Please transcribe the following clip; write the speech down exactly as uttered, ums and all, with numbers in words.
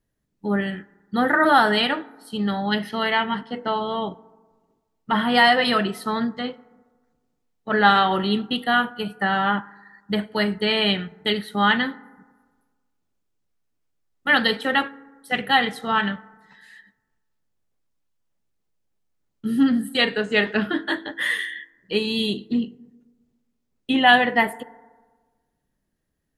por el- no el Rodadero, sino eso era más que todo más allá de Bello Horizonte, por la Olímpica que está después de del Suana. Bueno, de hecho era cerca del Suana. Cierto, cierto. Y, y, y la verdad es que